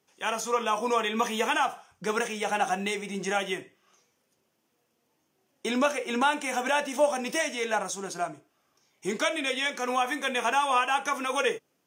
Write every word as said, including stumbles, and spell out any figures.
يا رسول الله خنوا المخي يخناف قبرخي يخنا خنّي في دين جراجين المخي المانك خبراتي فوق النتاج إلا رسول الإسلامي هن كن نجين كانوا وافين كن خدا وهذا كف نقوله